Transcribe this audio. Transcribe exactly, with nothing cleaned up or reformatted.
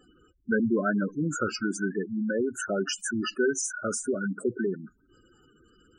Wenn du eine unverschlüsselte E-Mail falsch zustellst, hast du ein Problem.